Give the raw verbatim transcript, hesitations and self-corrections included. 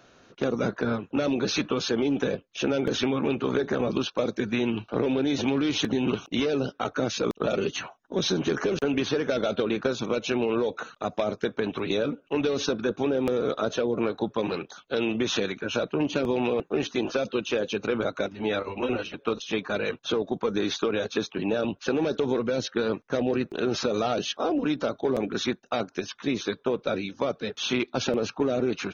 Chiar dacă n-am găsit o seminte și n-am găsit mormântul vechi, am adus parte din românismul lui și din el acasă la Râciu. O să încercăm în Biserica Catolică să facem un loc aparte pentru el, unde o să depunem acea urnă cu pământ în biserică. Și atunci vom înștiința tot ceea ce trebuie Academia Română și toți cei care se ocupă de istoria acestui neam, să nu mai tot vorbească că a murit în sălaj. A murit acolo, am găsit acte scrise, tot arivate și așa născut la Râciu.